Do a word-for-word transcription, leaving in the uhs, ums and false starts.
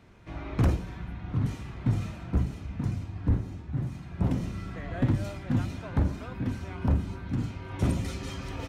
Để đây mười lăm cậu đớp theo.